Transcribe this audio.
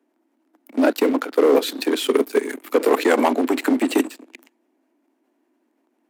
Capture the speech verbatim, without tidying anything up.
на темы, которые вас интересуют и в которых я могу быть компетентен.